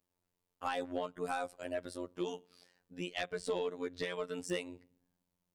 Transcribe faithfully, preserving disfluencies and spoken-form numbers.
I want to have an episode two. The episode with Jayavardhan Singh